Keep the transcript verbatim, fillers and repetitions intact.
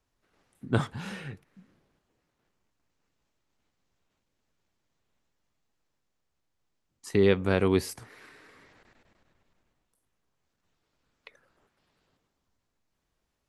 No. Sì, è vero questo.